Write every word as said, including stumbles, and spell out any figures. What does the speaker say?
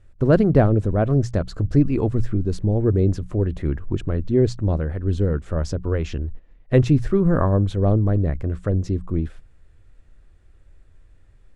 The letting down of the rattling steps completely overthrew the small remains of fortitude which my dearest mother had reserved for our separation, and she threw her arms around my neck in a frenzy of grief.